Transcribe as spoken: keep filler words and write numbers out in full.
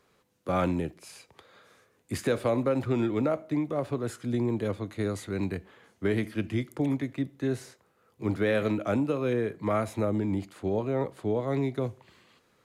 Bahnnetz. Ist der Fernbahntunnel unabdingbar für das Gelingen der Verkehrswende? Welche Kritikpunkte gibt es? Und wären andere Maßnahmen nicht vorrangiger?